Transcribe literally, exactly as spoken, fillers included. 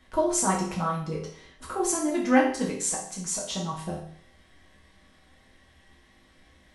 Of course I declined it. Of course I never dreamt of accepting such an offer.